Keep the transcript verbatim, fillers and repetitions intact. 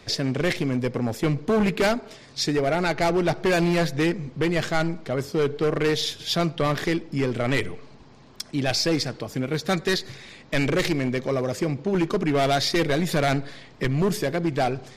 En régimen de promoción pública se llevarán a cabo en las pedanías de Beniaján, Cabezo de Torres, Santo Ángel y El Ranero. Y las seis actuaciones restantes, en régimen de colaboración público-privada, se realizarán en Murcia capital